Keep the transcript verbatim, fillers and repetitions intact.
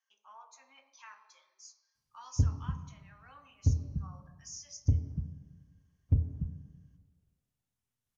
The alternate captains, also often erroneously called assistant.